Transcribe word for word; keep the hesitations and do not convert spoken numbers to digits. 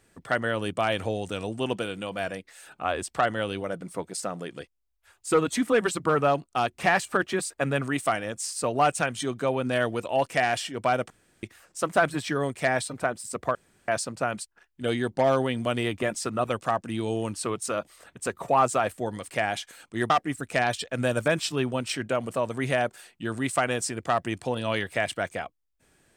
primarily buy and hold, and a little bit of nomading uh, is primarily what I've been focused on lately. So the two flavors of BRRRR, though, uh, cash purchase and then refinance. So a lot of times you'll go in there with all cash, you'll buy the property. Sometimes it's your own cash, sometimes it's a part cash, sometimes you know you're borrowing money against another property you own, so it's a it's a quasi form of cash, but your property for cash, and then eventually once you're done with all the rehab, you're refinancing the property, pulling all your cash back out.